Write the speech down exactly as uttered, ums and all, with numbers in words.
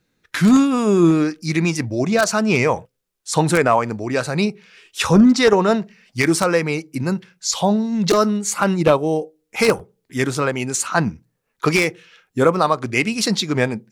그 이름이 이제 모리아산이에요. 성서에 나와 있는 모리아산이 현재로는 예루살렘에 있는 성전산이라고 해요. 예루살렘에 있는 산. 그게 여러분 아마 그 내비게이션 찍으면